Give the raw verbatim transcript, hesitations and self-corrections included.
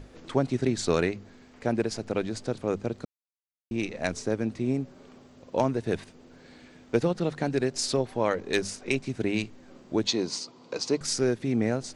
twenty-three, sorry, candidates that registered for the third committee and seventeen on the fifth. The total of candidates so far is eighty-three, which is six uh, females